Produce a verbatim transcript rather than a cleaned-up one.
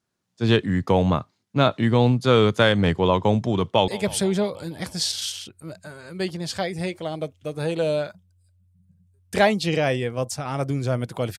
这些渔工嘛。那渔工这在美国劳工部的报告。Ik heb sowieso een echt een, een beetje een scheidhekel aan dat, dat hele treintje rijden wat ze aan het doen zijn met de kwalificatie.